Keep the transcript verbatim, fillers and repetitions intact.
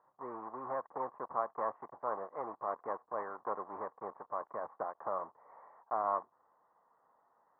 The We Have Cancer podcast, you can find it at any podcast player. Go to we have cancer podcast dot com. Uh,